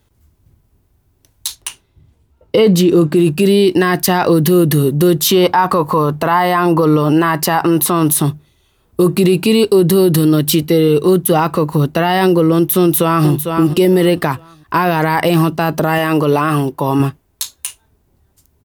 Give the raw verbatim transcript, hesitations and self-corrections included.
E ji okirikiri na-acha odo odo dochie akụkụ trayangụlụ na-acha ntụ ntụ. Okirikiri odo odo nọchitere otu akụkụ trayangụlụ ntụ ntụ ahụ, nke mere ka a ghara ịhụta trayangụlụ ahụ nke ọma.